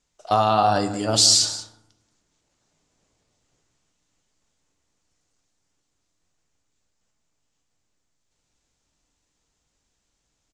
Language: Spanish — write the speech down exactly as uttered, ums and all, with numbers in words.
Ay, Dios.